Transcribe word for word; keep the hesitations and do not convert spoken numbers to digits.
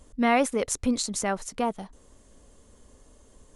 Mary's lips pinched themselves together.